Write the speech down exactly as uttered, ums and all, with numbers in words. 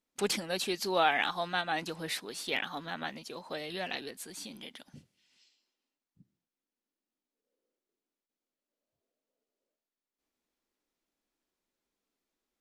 不停的去做，然后慢慢就会熟悉，然后慢慢的就会越来越自信这种。